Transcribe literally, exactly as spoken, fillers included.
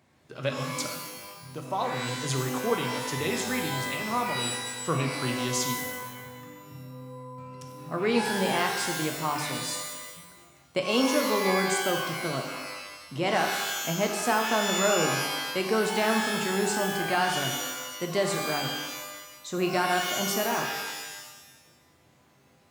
of Atlanta. The following is a recording of today's readings and homily from a previous year. A reading from the Acts of the Apostles. The angel of the Lord spoke to Philip, "Get up and head south on the road that goes down from Jerusalem to Gaza, the desert route." So he got up and set out.